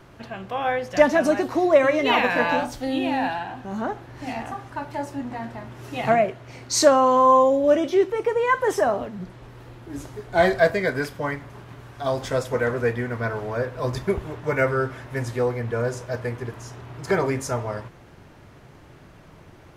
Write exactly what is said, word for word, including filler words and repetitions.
Downtown bars. Downtown Downtown's like a cool area in yeah. Albuquerque. Cocktails, food. Yeah. Uh-huh. Yeah, it's all cocktails, food, and downtown. Yeah. All right. So what did you think of the episode? I, I think at this point, I'll trust whatever they do no matter what. I'll do whatever Vince Gilligan does. I think that it's it's going to lead somewhere.